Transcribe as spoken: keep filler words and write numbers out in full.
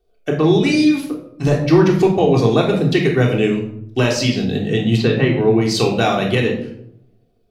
I believe that Georgia football was eleventh in ticket revenue last season, and, and you said, hey, we're always sold out. I get it.